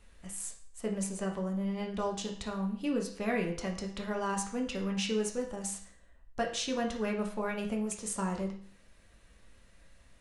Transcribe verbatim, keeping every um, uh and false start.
"Yes," said Missus Evelyn in an indulgent tone. "He was very attentive to her last winter when she was with us, but she went away before anything was decided."